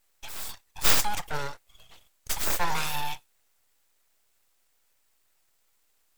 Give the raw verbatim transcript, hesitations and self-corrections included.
suitable